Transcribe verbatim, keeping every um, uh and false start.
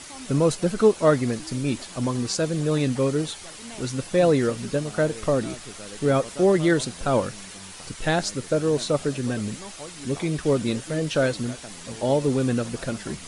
The most difficult argument to meet among the seven million voters was the failure of the Democratic Party, throughout four years of power, to pass the federal suffrage amendment, looking toward the enfranchisement of all the women of the country.